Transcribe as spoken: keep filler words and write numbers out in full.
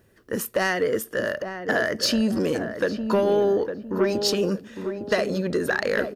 the status, the, the, status, uh, achievement, the, uh, the achievement, goal the goal reaching, reaching that you desire.